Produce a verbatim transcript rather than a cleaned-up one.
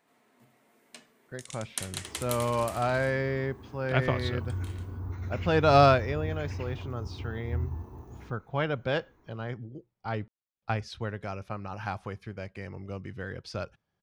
Great question. So I played. I thought so. I played uh, Alien Isolation on stream for quite a bit, and I, I, I swear to God, if I'm not halfway through that game, I'm going to be very upset.